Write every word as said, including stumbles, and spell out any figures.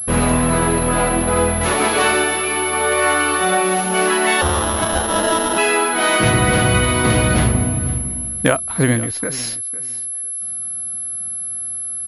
では、初めのニュースです。